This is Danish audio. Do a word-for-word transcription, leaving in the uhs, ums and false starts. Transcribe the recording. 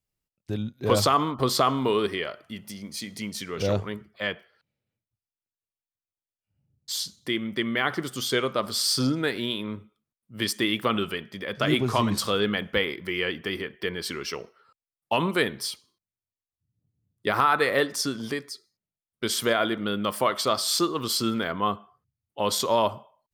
Det, ja. på, samme, på samme måde her, i din, din situation, ja. ikke? At det, det er mærkeligt, hvis du sætter dig ved siden af en, hvis det ikke var nødvendigt, at der Lige ikke præcis. kom en tredje mand bag ved jer i det her, den her situation. Omvendt, jeg har det altid lidt besværligt med, når folk så sidder ved siden af mig, og så